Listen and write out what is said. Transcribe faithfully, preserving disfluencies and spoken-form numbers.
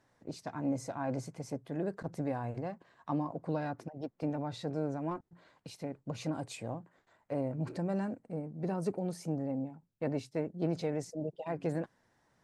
İşte annesi, ailesi tesettürlü ve katı bir aile. Ama okul hayatına gittiğinde başladığı zaman işte başını açıyor. Ee, muhtemelen e, birazcık onu sindiremiyor. Ya da işte yeni çevresindeki herkesin